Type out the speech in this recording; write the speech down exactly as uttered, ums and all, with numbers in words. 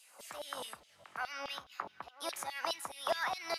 You turn me into your enemy.